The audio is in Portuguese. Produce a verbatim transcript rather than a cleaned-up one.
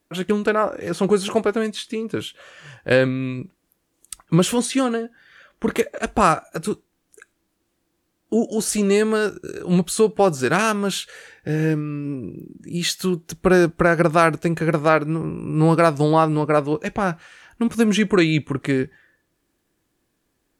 aquilo não tem nada, são coisas completamente distintas. Um, mas funciona. Porque, epá, tu, o, o cinema, uma pessoa pode dizer, ah, mas um, isto para, para agradar tem que agradar, não, não agrada de um lado, não agrada do outro. Epá, não podemos ir por aí, porque